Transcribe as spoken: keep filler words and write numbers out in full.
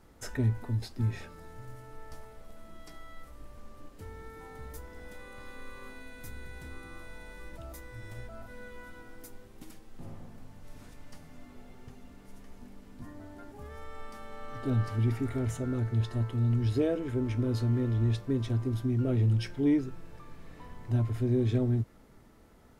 Escape como se diz. Portanto, verificar se a máquina está toda nos zeros. Vamos mais ou menos, neste momento já temos uma imagem no despelido. Dá para fazer já um